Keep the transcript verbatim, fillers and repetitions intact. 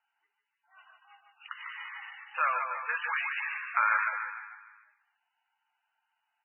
So this week, uh,